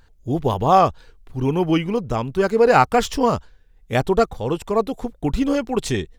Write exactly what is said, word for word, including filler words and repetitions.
ও বাবা, পুরনো বইগুলোর দাম তো একেবারে আকাশছোঁয়া! এতটা খরচ করা তো খুব কঠিন হয়ে পড়ছে।